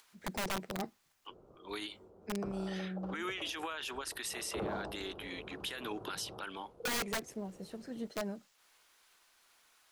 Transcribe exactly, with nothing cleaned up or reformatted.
plus contemporain. Oui. Mais... Oui, oui, je vois, je vois ce que c'est. C'est euh, des, du, du piano principalement. Oui, exactement. C'est surtout du piano.